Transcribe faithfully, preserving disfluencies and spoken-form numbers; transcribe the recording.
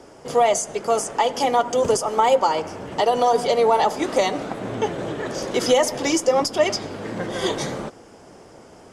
Impressed because I cannot do this on my bike. I don't know if anyone of you can. If yes, please demonstrate.